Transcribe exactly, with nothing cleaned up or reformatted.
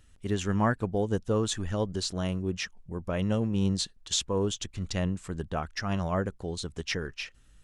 It is remarkable that those who held this language were by no means disposed to contend for the doctrinal articles of the Church.